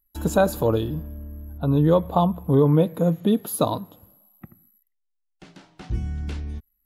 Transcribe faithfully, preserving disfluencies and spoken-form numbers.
successfully, and your pump will make a beep sound.